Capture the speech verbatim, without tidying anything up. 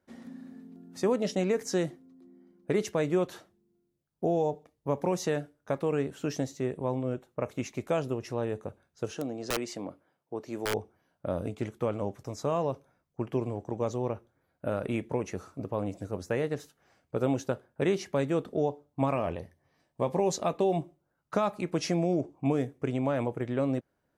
В сегодняшней лекции речь пойдет о вопросе, который в сущности волнует практически каждого человека, совершенно независимо от его э, интеллектуального потенциала, культурного кругозора э, и прочих дополнительных обстоятельств, потому что речь пойдет о морали. Вопрос о том, как и почему мы принимаем определенные